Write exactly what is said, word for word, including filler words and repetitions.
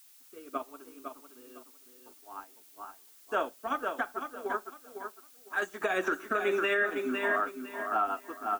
say about what it means to live a wise life. So, Proverbs chapter four, as you guys are turning there, you are uh,